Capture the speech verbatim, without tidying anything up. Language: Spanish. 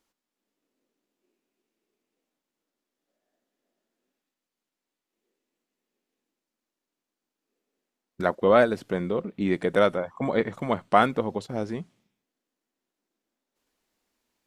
La cueva del esplendor, ¿y de qué trata? Es como, es como espantos o cosas así.